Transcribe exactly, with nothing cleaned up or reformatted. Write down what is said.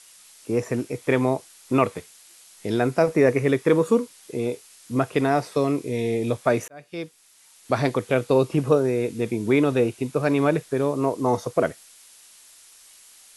que es el extremo norte. En la Antártida, que es el extremo sur, eh, más que nada son eh, los paisajes. Vas a encontrar todo tipo de, de pingüinos, de distintos animales, pero no, no osos polares.